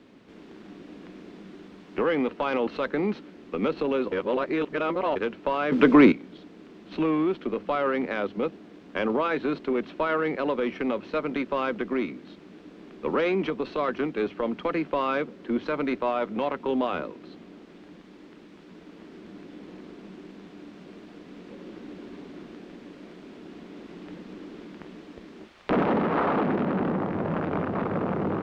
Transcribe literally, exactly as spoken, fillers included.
During the final seconds, the missile is elevated five degrees, slews to the firing azimuth, and rises to its firing elevation of seventy-five degrees. The range of the Sergeant is from twenty-five to seventy-five nautical miles.